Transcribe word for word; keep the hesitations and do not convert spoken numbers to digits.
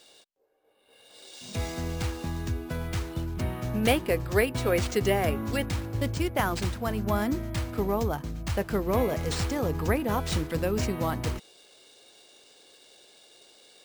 Make a great choice today with the two thousand twenty-one Corolla. The Corolla is still a great option for those who want to